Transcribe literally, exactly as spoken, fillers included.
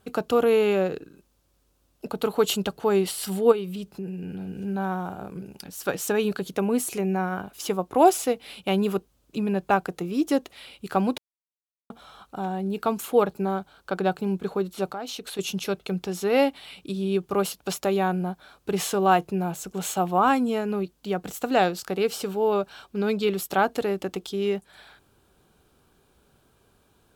которые, у которых очень такой свой вид на свои какие-то мысли на все вопросы, и они вот именно так это видят, и кому-то некомфортно, когда к нему приходит заказчик с очень четким ТЗ и просит постоянно присылать на согласование. Ну, я представляю, скорее всего, многие иллюстраторы — это такие